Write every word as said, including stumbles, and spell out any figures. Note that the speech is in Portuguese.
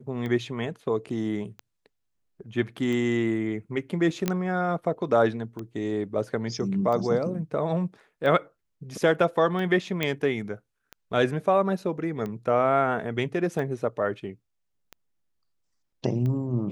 com investimento, só que eu tive que meio que investir na minha faculdade, né? Porque basicamente eu que Sim, com pago ela, certeza. então é de certa forma um investimento ainda. Mas me fala mais sobre, mano, tá? É bem interessante essa parte aí. Tem,